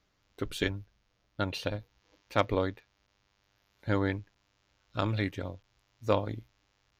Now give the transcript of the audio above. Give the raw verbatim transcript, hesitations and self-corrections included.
twpsyn, nantlle, tabloid, nhywyn, amhleidiol, ddoi